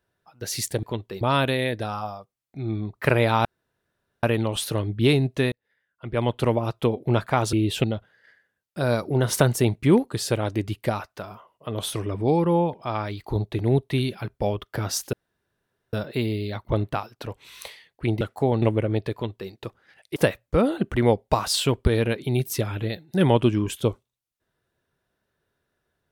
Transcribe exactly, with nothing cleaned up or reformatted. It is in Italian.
da sistemare, contemplare, da mh, creare il nostro ambiente. Abbiamo trovato una casa, sono, eh, una stanza in più che sarà dedicata al nostro lavoro, ai contenuti, al podcast eh, e a quant'altro. Quindi sono veramente contento. E step, il primo passo per iniziare nel modo giusto.